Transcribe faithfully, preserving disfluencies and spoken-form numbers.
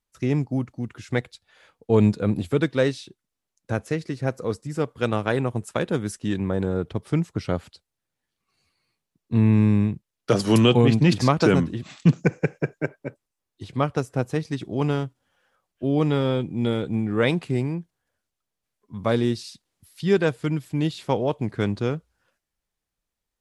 extrem gut, gut geschmeckt. Und ähm, ich würde gleich, tatsächlich hat es aus dieser Brennerei noch ein zweiter Whisky in meine Top fünf geschafft. Mm, das wundert mich nicht, ich mach das, ich, ich mache das tatsächlich ohne, ohne eine, ein Ranking, weil ich vier der fünf nicht verorten könnte.